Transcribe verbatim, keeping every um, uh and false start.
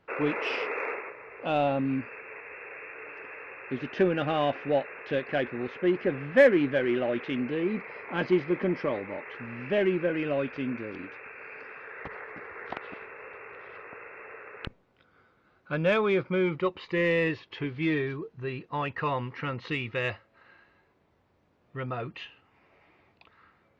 which um, is a two and a half watt uh, capable speaker. Very, very light indeed, as is the control box. Very, very light indeed. And now we have moved upstairs to view the ICOM transceiver remote.